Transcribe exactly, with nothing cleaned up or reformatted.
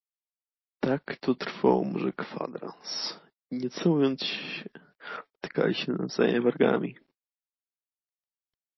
Tak to trwało może kwadrans. I nie całując się, dotykali się nawzajem wargami.